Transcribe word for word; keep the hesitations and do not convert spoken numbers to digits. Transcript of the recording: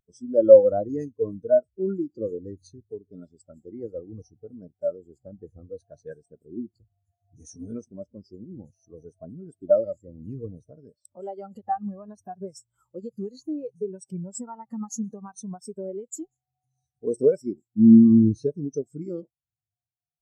posible lograría encontrar un litro de leche porque en las estanterías de algunos supermercados está empezando a escasear este producto. Y es uno de los que más consumimos, los españoles. Pilar García Muñiz, buenas tardes. Hola, John, ¿qué tal? Muy buenas tardes. Oye, ¿tú eres de, de los que no se va a la cama sin tomarse un vasito de leche? Pues te voy a decir, mmm, si hace mucho frío,